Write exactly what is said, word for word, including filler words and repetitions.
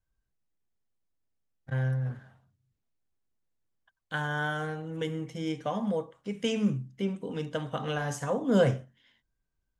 À, à, mình thì có một cái team team của mình tầm khoảng là sáu người.